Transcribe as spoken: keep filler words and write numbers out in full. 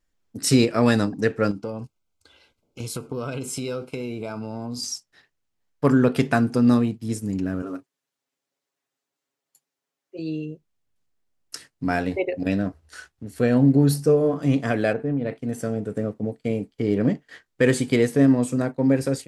Sí, ah, bueno, de pronto eso pudo haber sido que, digamos, por lo que tanto no vi Disney, la verdad. Sí, Vale, pero bueno, fue un gusto eh, hablarte. Mira que en este momento tengo como que, que irme, pero si quieres tenemos una conversación